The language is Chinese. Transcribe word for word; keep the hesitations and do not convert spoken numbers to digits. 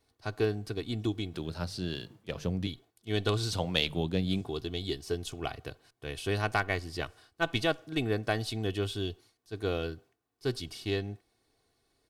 它跟这个印度病毒它是表兄弟，因为都是从美国跟英国这边衍生出来的，对，所以它大概是这样。那比较令人担心的就是这个这几天